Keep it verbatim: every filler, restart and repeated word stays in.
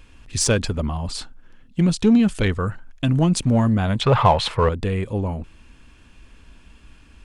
He said to the mouse, "You must do me a favor, and once more manage the house for a day alone."